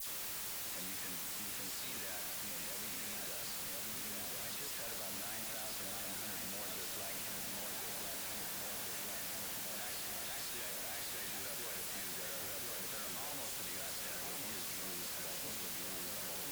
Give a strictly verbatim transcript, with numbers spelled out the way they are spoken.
And you can you can see that in everything he does. Everything he does. I just had about nine thousand nine hundred more just like him. More just like him. More just like him. Actually, actually, I, actually, I do have quite a few that are, that are almost to the godsend. He is really special.